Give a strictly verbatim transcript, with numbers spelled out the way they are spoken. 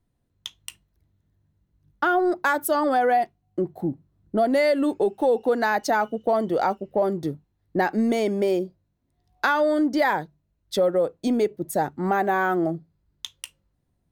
Anwụ atọ nwere nku nọ n'elu okooko na-acha akwụkwọ ndụ akwụkwọ ndụ na mmemme. Anwụ ndị a chọrọ imepụta mmanụ aṅụ.